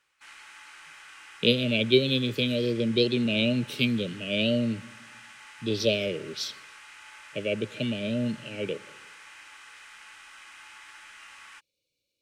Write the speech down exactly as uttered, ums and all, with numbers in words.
Am I doing anything other than building my own kingdom, my own desires? Have I become my own idol?